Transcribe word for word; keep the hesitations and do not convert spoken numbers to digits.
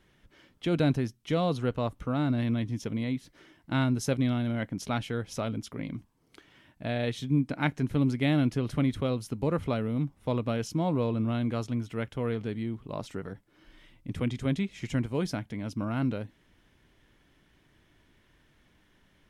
Joe Dante's Jaws ripoff Piranha in nineteen seventy-eight, and the seventy-nine American slasher Silent Scream. Uh, she didn't act in films again until twenty twelve's The Butterfly Room, followed by a small role in Ryan Gosling's directorial debut, Lost River. In twenty twenty, she turned to voice acting as Miranda.